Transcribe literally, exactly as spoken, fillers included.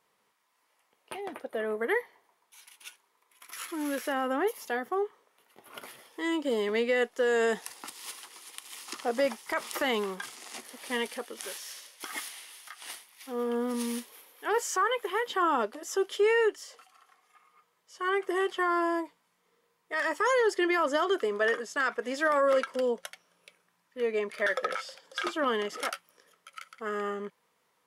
Okay, I'll put that over there. Move this out of the way, styrofoam. Okay, we got uh, a big cup thing. What kind of cup is this? Um, oh, it's Sonic the Hedgehog. It's so cute. Sonic the Hedgehog. Yeah, I thought it was going to be all Zelda themed, but it's not. But these are all really cool video game characters. This is a really nice cup. Um,